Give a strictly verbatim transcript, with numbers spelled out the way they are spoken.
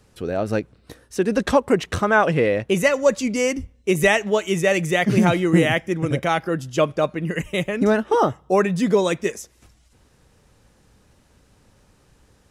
with it. I was like, so did the cockroach come out here? Is that what you did? Is that what? Is that exactly how you reacted when the cockroach jumped up in your hand? You went, huh? Or did you go like this?